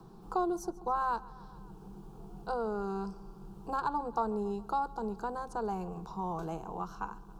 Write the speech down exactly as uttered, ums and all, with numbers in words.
ก็รู้สึกว่าเออณอารมณ์ตอนนี้ก็ตอนนี้ก็น่าจะแรงพอแล้วอะค่ะ